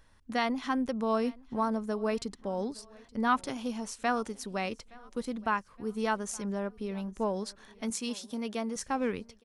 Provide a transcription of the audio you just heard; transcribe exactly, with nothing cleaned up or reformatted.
Then hand the boy one of the weighted balls, and after he has felt its weight, put it back with the other similar appearing balls and see if he can again discover it.